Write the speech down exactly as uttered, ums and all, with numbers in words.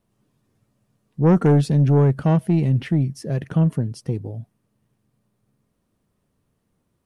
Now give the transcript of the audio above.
Workers enjoy coffee and treats at conference table.